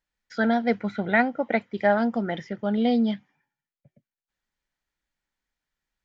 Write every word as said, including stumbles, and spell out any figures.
Zonas de Pozo Blanco practicaban comercio con leña.